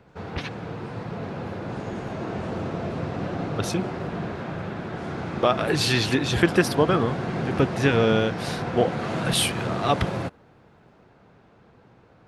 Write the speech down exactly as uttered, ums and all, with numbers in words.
Bah si. Bah j'ai je l'ai- j'ai fait le test moi-même, hein. Je vais pas te dire. euh, Bon, je suis. Après,